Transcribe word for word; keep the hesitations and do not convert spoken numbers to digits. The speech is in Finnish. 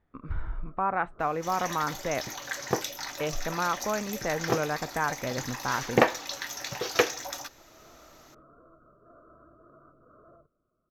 parasta oli varmaan se, ehkä mä koin itse, että mulle oli aika tärkeää, että mä pääsin